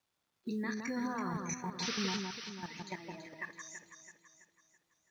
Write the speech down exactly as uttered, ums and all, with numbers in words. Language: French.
Il marquera un grand tournant dans la carrière de l'artiste.